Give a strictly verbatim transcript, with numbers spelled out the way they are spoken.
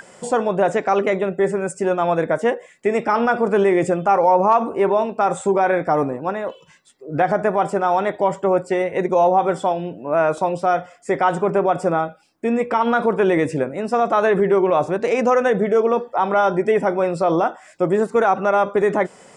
সমস্যার মধ্যে আছে। কালকে একজন পেশেন্ট এসেছিলেন আমাদের কাছে, তিনি কান্না করতে লেগেছেন তার অভাব এবং তার সুগারের কারণে, মানে দেখাতে পারছে না, অনেক কষ্ট হচ্ছে, এদিকে অভাবের সংসার, সে কাজ করতে পারছে না, তিনি কান্না করতে লেগেছিলেন। ইনশাআল্লাহ তাদের ভিডিওগুলো আসবে। তো এই ধরনের ভিডিওগুলো আমরা দিতেই থাকবো ইনশাআল্লাহ। তো বিশেষ করে আপনারা পেতে থাক